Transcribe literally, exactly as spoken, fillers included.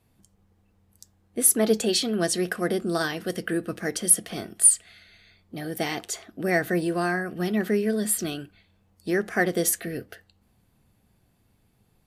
This meditation was recorded live with a group of participants. Know that wherever you are, whenever you're listening, you're part of this group.